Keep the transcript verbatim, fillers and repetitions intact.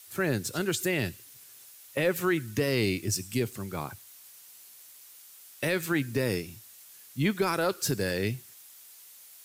Friends, understand, every day is a gift from God. Every day. You got up today